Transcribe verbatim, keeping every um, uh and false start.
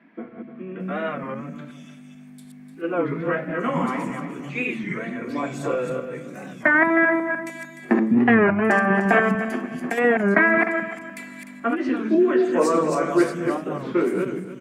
Um, the low record nine, the G record, like and this is always followed by Britain under two.